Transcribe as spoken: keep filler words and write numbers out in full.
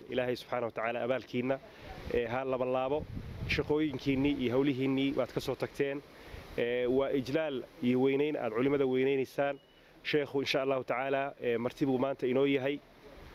ilaahay subxaanahu wa ta'aala abaalkiina ee ha laba laabo shaqooyinkiinii iyo hawlihiinii waad ka soo tagteen ee waa ijlaal iyo weynayn aad culimada weynaynaysan sheekhu insha Allah ta'ala martibu maanta inoo yahay